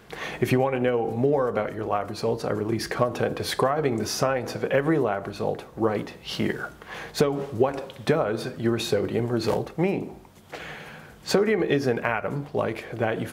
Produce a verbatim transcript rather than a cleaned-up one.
If you want to know more about your lab results, I release content describing the science of every lab result right here. So what does your sodium result mean? Sodium is an atom like that you